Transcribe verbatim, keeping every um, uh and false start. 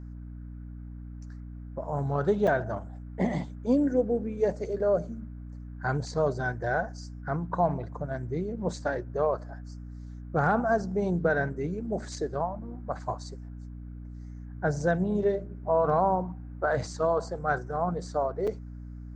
و آماده گردان. این ربوبیت الهی هم سازنده است، هم کامل کننده مستعدات است و هم از بین برنده مفسدان و مفاسد است. از ضمیر آرام و احساس مردان صالح